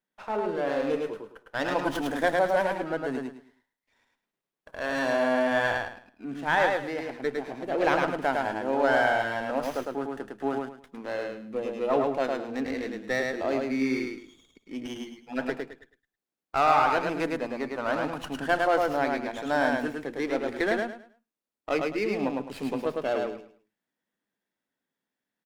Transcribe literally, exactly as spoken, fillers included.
حل نتورك، مع اني ما كنتش متخيل اصلا احب الماده دي. آه مش عارف ليه حبيتها، حبيت اول العمل بتاعها اللي هو نوصل بورت بورت براوتر ننقل الداتا الاي بي يجي اوتوماتيك. اه عجبني جدا جدا، مع اني ما كنتش متخيل خالص انه هيجي، عشان انا نزلت تدريب قبل كده اي بي وما كنتش انبسطت قوي.